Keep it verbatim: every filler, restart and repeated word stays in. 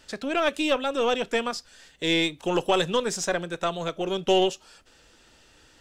Se estuvieron aquí hablando de varios temas eh, con los cuales no necesariamente estábamos de acuerdo en todos.